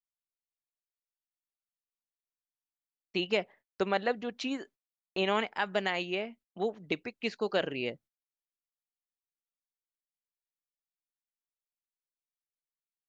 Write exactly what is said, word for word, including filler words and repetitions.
ठीक है। तो मतलब जो चीज इन्होंने अब बनाई है वो डिपिक्ट किसको कर रही है?